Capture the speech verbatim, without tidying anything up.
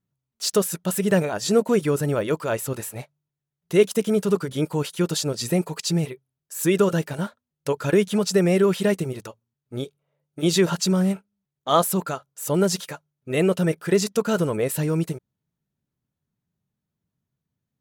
血と酸っぱすぎだが味の濃い餃子にはよく合いそうですね。定期的に届く銀行引き落としの事前告知メール、水道代かなと軽い気持ちでメールを開いてみると、に、にじゅうはちまんえん。ああそうか、そんな時期か。念のためクレジットカードの明細を見てみ